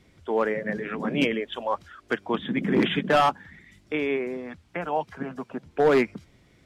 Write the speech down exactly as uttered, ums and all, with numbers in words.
nelle giovanili, insomma, un percorso di crescita, e, però credo che poi